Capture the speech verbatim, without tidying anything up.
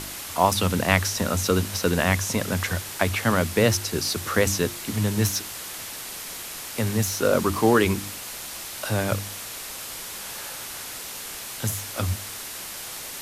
also have an accent, so that, so that an accent, and I try, I try my best to suppress it. Even in this, in this uh, recording, uh, a,